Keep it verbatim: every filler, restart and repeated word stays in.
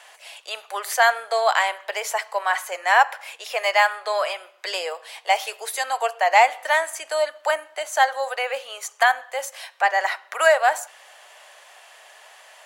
impulsando a empresas como ASENAP y generando empleo. La ejecución no cortará el tránsito del puente, salvo breves instantes para las pruebas